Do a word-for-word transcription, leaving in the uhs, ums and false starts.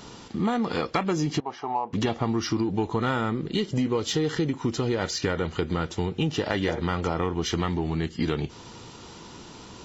من قبل از اینکه با شما گپم رو شروع بکنم یک دیباچه خیلی کوتاهی عرض کردم خدمتون، این که اگر من قرار باشه من به عنوان یک ایرانی